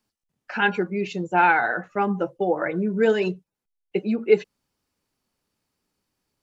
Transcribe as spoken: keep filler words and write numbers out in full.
contributions are from the four. And you really, if you, if